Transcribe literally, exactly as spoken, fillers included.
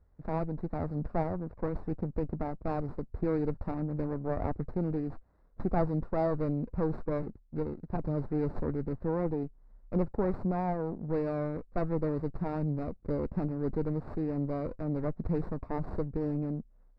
five and two thousand twelve, of course, we can think about that as a period of time when there were more opportunities. two thousand twelve and post where the Fatah has reasserted authority. And of course now, where ever there was a time that the kind of legitimacy and the and the reputational costs of being in